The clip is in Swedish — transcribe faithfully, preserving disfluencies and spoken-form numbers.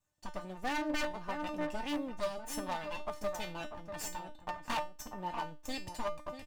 av november och hade en grym dejt som varade åtta timmar och en stad av katt mellan Deep Talk och